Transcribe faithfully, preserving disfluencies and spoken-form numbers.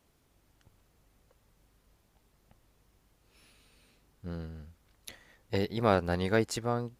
うん。え、今何が一番